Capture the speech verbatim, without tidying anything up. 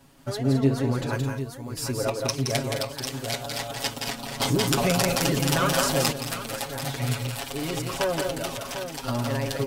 Let's do this one more time. Let's see what else we can get. Okay, it is not smoking. Okay. It is cold though. Um, and I